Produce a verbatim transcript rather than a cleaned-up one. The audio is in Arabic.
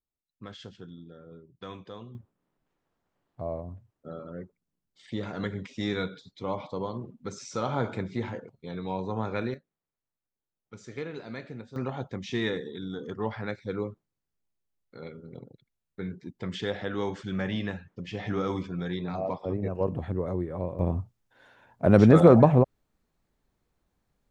اتمشى في الداون تاون. اه. في اماكن كتيره تروح طبعا، بس الصراحه كان في حاجة يعني معظمها غاليه. بس غير الاماكن نفسها نروح التمشيه، ال- الروح هناك حلوه. آه، التمشيه حلوه، وفي المارينا التمشيه حلوه قوي، في المارينا على اه البحر المارينا كده. برضو حلو قوي، اه اه. انا ف بالنسبه للبحر